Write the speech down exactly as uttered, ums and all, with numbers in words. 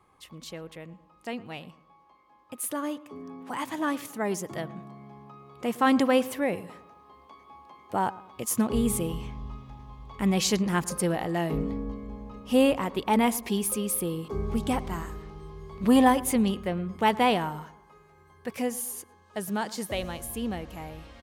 from children, don't we? It's like whatever life throws at them, they find a way through. But it's not easy, and they shouldn't have to do it alone. Here at the N S P C C, we get that. We like to meet them where they are, because as much as they might seem okay,